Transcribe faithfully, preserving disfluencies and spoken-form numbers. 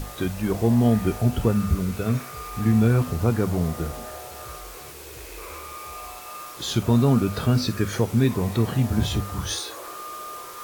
Du roman de Antoine Blondin, L'humeur vagabonde. Cependant le train s'était formé dans d'horribles secousses.